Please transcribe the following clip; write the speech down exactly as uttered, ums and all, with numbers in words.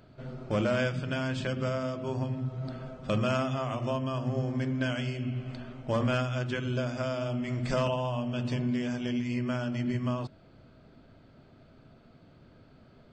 ولا يفنى شبابهم، فما أعظمه من نعيم وما أجلها من كرامة لأهل الإيمان بما